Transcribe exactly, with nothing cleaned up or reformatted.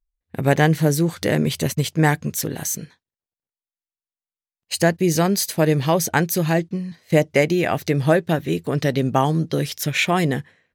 Aber dann versuchte er, mich das nicht merken zu lassen. Statt wie sonst vor dem Haus anzuhalten, fährt Daddy auf dem Holperweg unter dem Baum durch zur Scheune,